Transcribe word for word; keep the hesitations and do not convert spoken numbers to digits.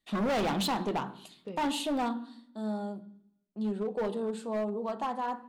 惩恶扬善，对吧？对。但是呢，嗯、呃，你如果就是说，如果大家